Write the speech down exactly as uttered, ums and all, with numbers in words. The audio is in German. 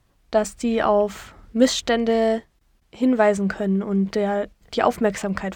dass die auf Missstände hinweisen können und der die Aufmerksamkeit